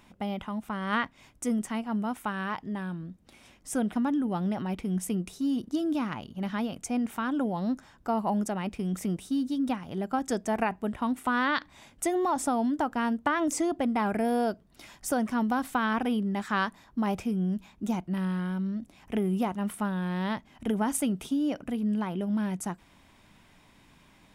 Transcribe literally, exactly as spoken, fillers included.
ไปในท้องฟ้าจึงใช้คำว่าฟ้านำส่วนคำว่าหลวงเนี่ยหมายถึงสิ่งที่ยิ่งใหญ่นะคะอย่างเช่นฟ้าหลวงก็คงจะหมายถึงสิ่งที่ยิ่งใหญ่แล้วก็จุดจรัสบนท้องฟ้าจึงเหมาะสมต่อการตั้งชื่อเป็นดาวฤกษ์ส่วนคำว่าฟ้ารินนะคะหมายถึงหยาดน้ำหรือหยาดน้ำฟ้าหรือว่าสิ่งที่รินไหลลงมาจาก